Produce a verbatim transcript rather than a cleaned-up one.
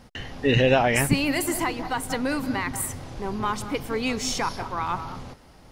See, this is how you bust a move, Max. No mosh pit for you, Shaka Bra.